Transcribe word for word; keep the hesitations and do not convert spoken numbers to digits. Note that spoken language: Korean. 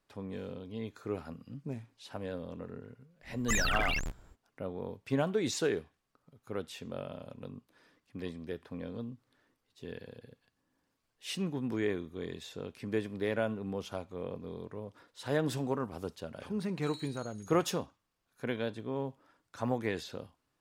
대통령이 그러한 네. 사면을 했느냐라고 비난도 있어요. 그렇지만은 김대중 대통령은 이제 신군부에 의거해서 김대중 내란 음모 사건으로 사형 선고를 받았잖아요. 평생 괴롭힌 사람이죠. 그렇죠. 그래가지고 감옥에서